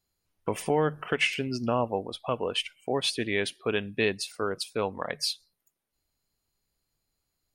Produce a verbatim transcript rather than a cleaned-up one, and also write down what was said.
Before Crichton's novel was published, four studios put in bids for its film rights.